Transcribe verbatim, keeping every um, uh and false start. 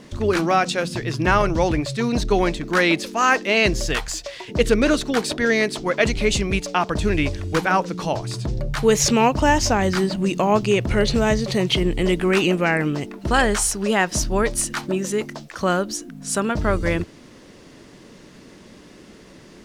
School in Rochester is now enrolling students going to grades five and six. It's a middle school experience where education meets opportunity without the cost. With small class sizes, we all get personalized attention and a great environment. Plus, we have sports, music, clubs, summer program.